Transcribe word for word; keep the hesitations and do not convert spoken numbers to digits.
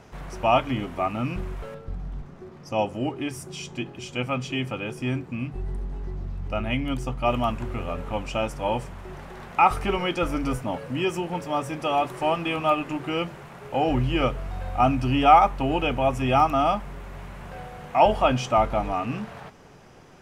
Sparkly gewannen. So, wo ist Ste Stefan Schäfer? Der ist hier hinten. Dann hängen wir uns doch gerade mal an Ducke ran. Komm, scheiß drauf. Acht Kilometer sind es noch. Wir suchen uns mal das Hinterrad von Leonardo Ducke. Oh, hier. Andriato, der Brasilianer. Auch ein starker Mann.